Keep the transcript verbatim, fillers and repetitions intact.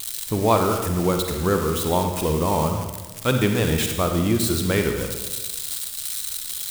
The water in the western rivers long flowed on, undiminished by the uses made of it.